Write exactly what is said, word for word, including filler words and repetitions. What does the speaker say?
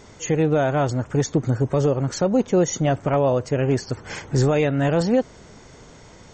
Череда разных преступных и позорных событий осенью от провала террористов из военной разведки.